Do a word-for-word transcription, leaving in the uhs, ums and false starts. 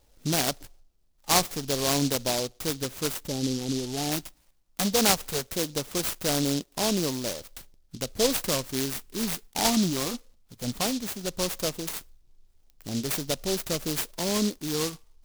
map. After the roundabout, take the first turning on your right, and then after take the first turning on your left. The post office is on your, you can find this is the post office, and this is the post office on your